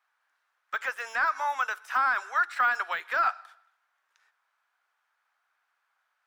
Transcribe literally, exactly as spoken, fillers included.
Because in that moment of time, we're trying to wake up.